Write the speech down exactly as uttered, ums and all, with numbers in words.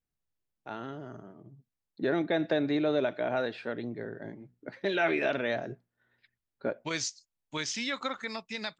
Ah, yo nunca entendí lo de la caja de Schrödinger en, en la vida real. Ca- Pues, pues sí, yo creo que no tiene